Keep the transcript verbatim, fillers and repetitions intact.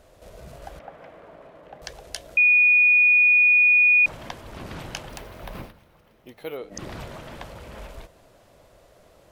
You could have...